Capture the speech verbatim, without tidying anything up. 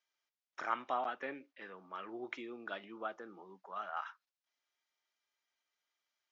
tranpa baten edo malgukidun gailu baten modukoa da.